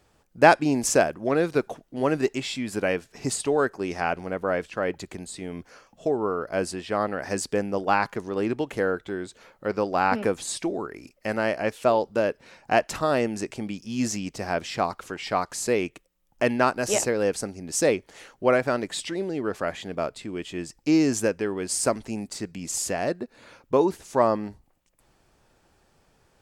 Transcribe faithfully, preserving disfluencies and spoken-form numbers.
That being said, one of the one of the issues that I've historically had whenever I've tried to consume horror as a genre has been the lack of relatable characters or the lack mm. of story. And I, I felt that at times it can be easy to have shock for shock's sake and not necessarily yeah. have something to say. What I found extremely refreshing about Two Witches is that there was something to be said, both from